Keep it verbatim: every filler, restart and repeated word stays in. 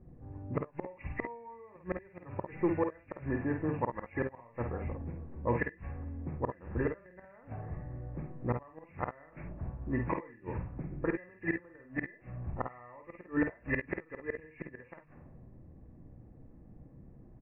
Dropbox todos los medios en los cuales tú puedes transmitir tu información a otra persona. ¿Ok? Bueno, primero que nada, nos vamos a mi código. Previamente yo me lo envié a otro celular y el que voy a hacer es ingresar